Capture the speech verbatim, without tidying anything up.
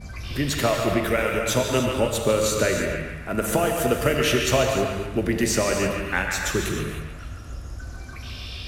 Champions Cup will be crowned at Tottenham Hotspur Stadium, and the fight for the Premiership title will be decided at Twickenham.